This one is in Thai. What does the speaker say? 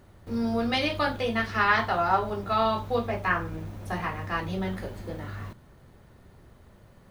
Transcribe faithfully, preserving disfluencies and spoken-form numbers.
อืมวุ้นไม่ได้กวนตีนนะคะ แต่ว่าวุ้นก็พูดไปตามสถานการณ์ที่มันเกิดขึ้นนะคะ